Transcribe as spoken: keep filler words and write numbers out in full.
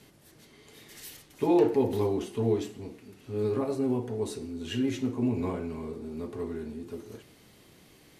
то по благоустройству, разные вопросы, жилищно-коммунального направления и так далее.